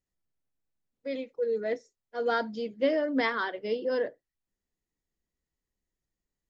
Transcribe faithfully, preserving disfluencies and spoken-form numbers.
बिल्कुल, बस अब आप जीत गए और मैं हार गई। और